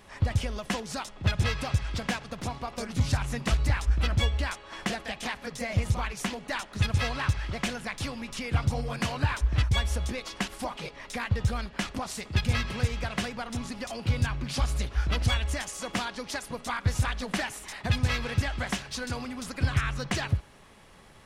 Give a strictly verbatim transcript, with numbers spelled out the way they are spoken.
That killer froze up when I pulled up. Jumped out with the pump out, thirty-two shots and ducked out. Then I broke out, left that cat for dead. His body smoked out, cause in the fallout, that killers that kill me, kid, I'm going all out. Life's a bitch, fuck it. Got the gun, bust it. The gameplay, gotta play by the rules of your own, cannot be trusted. Don't try to test, surprise your chest with five inside your vest. Every man with a death rest, should've known when you was looking in the eyes of death.